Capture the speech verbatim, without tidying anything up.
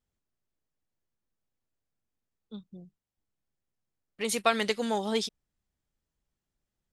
Ujú. Principalmente como vos dijiste.